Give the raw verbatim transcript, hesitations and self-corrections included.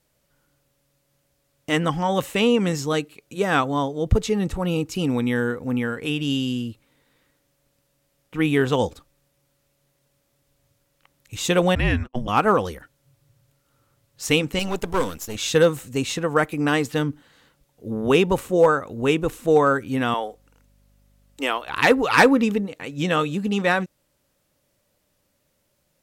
And the Hall of Fame is like, yeah, well, we'll put you in in twenty eighteen when you're when you're eighty-three years old. He should have went in a lot earlier. Same thing with the Bruins. They should have they should have recognized him way before way before, you know, you know, I, I would even, you know, you can even have